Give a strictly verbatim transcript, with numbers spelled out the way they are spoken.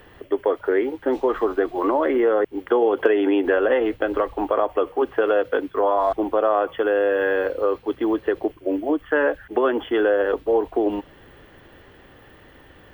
după câini, în coșuri de gunoi, două-trei mii de lei pentru a cumpăra plăcuțele, pentru a cumpăra acele cutiuțe cu punguțe, băncile oricum